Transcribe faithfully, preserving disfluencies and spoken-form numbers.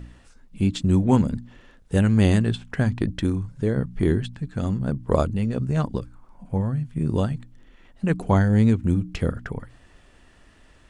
Each new woman, then a man is attracted to, there appears to come a broadening of the outlook, or, if you like, an acquiring of new territory.